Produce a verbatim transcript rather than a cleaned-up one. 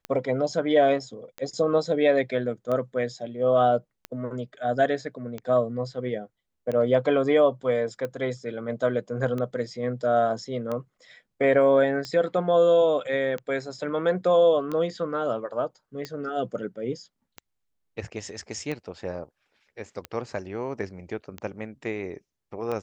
porque no sabía eso. Eso no sabía de que el doctor pues salió a, a dar ese comunicado, no sabía. Pero ya que lo dio, pues qué triste y lamentable tener una presidenta así, ¿no? Pero en cierto modo, eh, pues hasta el momento no hizo nada, ¿verdad? No hizo nada por el país. Es que es, es que es cierto, o sea, este doctor salió, desmintió totalmente todas